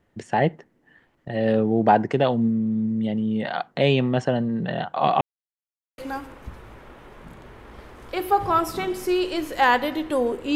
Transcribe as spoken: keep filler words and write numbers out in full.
بالساعات. آه، وبعد كده اقوم يعني قايم مثلا. آه، Now, if a constant c is added to